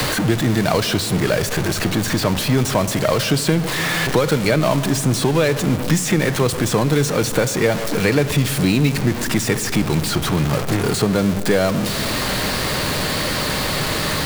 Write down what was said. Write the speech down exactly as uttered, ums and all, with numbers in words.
wird in den Ausschüssen geleistet. Es gibt insgesamt vierundzwanzig Ausschüsse. Sport und Ehrenamt ist insoweit ein bisschen etwas Besonderes, als dass er relativ wenig mit Gesetzgebung zu tun hat, sondern der